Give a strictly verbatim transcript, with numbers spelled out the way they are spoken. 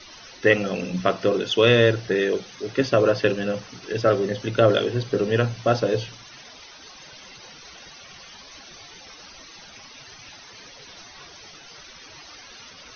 tenga un factor de suerte, o, o qué sabrá hacerme, ¿no? Es algo inexplicable a veces, pero mira, pasa eso.